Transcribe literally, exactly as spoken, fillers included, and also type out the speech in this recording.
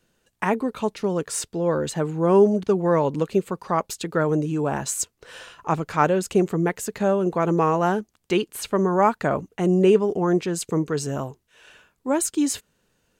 Agricultural explorers have roamed the world looking for crops to grow in the U S. Avocados came from Mexico and Guatemala, dates from Morocco, and navel oranges from Brazil. Ruskey's